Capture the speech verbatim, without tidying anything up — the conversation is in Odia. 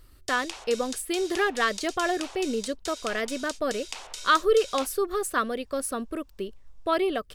ସୁଲତାନ ଏବଂ ସିନ୍ଧ୍‌ର ରାଜ୍ୟପାଳ ରୂପେ ନିଯୁକ୍ତ କରାଯିବା ପରେ ଆହୁରି ଅଶୁଭ ସାମରିକ ସଂପୃକ୍ତି ପରିଲକ୍ଷିତ ।